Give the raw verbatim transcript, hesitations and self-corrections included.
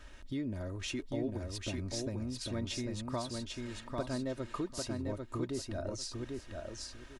You know, she you always know, bangs she things always when she is cross, when she is cross, but I never could but see I never what good it does. What good it does.